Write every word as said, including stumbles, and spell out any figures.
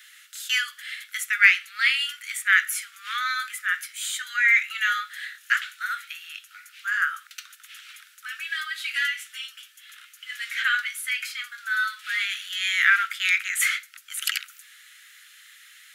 cute. It's the right length. It's not too long. It's not too short. You know, I love it. Wow. Let me know what you guys think in the comment section below. But yeah, I don't care because it's cute.